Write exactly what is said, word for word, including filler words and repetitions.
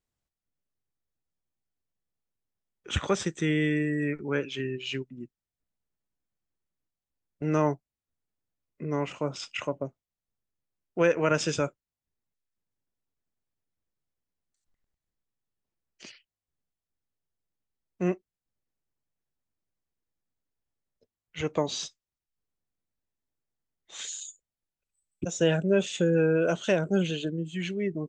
Je crois que c'était... Ouais, j'ai j'ai oublié. Non, non, je crois, je crois pas. Ouais, voilà, c'est ça. Hmm, je pense. Là, c'est R neuf. Euh... Après, R neuf, j'ai jamais vu jouer, donc